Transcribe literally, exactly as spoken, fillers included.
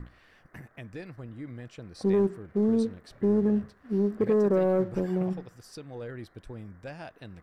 And then when you mentioned the Stanford prison experiment, I got to thinking about all of the similarities between that and the